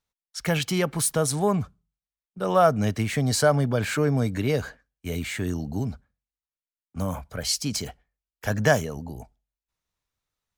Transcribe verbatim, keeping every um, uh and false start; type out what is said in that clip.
Скажете, я пустозвон? Да ладно, это еще не самый большой мой грех. Я еще и лгун. Но, простите, когда я лгу?